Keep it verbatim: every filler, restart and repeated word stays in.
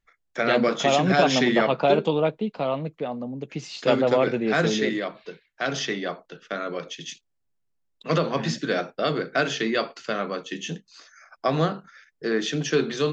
Yani Fenerbahçe için karanlık her şeyi anlamında, hakaret yaptı. olarak değil, karanlık bir anlamında pis işler Tabii de tabii vardı diye her şeyi söylüyorum. yaptı. Her şeyi yaptı Fenerbahçe için. Adam Yani hapis bile yattı abi. Her şeyi yaptı Fenerbahçe için. Ama e, şimdi şöyle biz